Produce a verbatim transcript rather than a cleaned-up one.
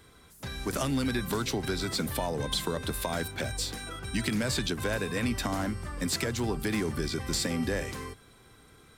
With unlimited virtual visits and follow-ups for up to five pets, you can message a vet at any time and schedule a video visit the same day.